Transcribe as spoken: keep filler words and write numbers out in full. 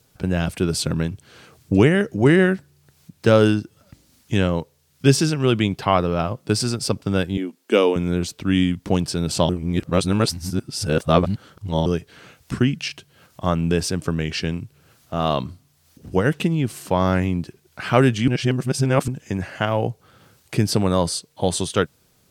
happened after the sermon. Where where does, you know, this isn't really being taught about. This isn't something that you go and there's three points in a song. Really preached on this information. Um, where can you find, how did you missing out, and how can someone else also start